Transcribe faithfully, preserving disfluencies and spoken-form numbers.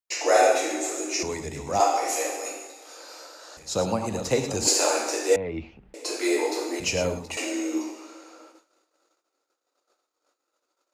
gratitude for the joy that he brought my family. So I want you to take this time today to be able to reach out to